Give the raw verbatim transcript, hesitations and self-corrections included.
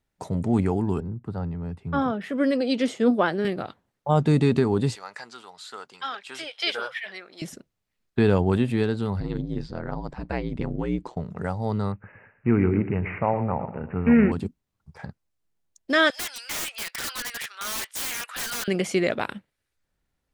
恐怖游轮，不知道你有没有听过？哦，是不是那个一直循环的那个？啊，对对对，我就喜欢看这种设定的，哦，就是这这种觉得是很有意思。对的，我就觉得这种很有意思啊，然后它带一点微恐，然后呢，又有一点烧脑的这种，我嗯，就看。那那你应该也看过那个什么《忌日快乐》那个系列吧？